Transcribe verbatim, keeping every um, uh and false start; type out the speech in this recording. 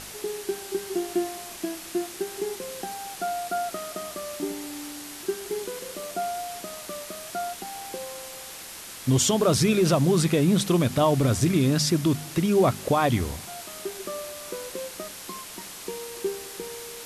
No Som Brasilis, a música é instrumental brasiliense do Trio Aquário.